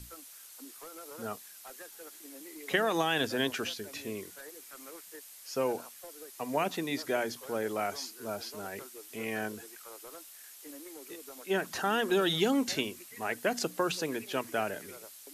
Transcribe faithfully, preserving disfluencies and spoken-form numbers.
No. Carolina's an interesting team. So I'm watching these guys play last last night, and you know, time they're a young team, Mike. That's the first thing that jumped out at me.